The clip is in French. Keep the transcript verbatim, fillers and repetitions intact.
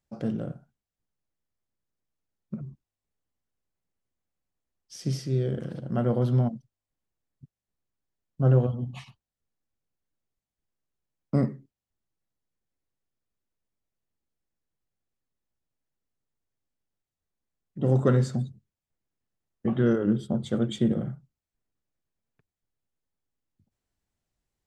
s'appelle, euh, si, si, euh, malheureusement, malheureusement. Mm. De reconnaissance et de le sentir utile. Ouais.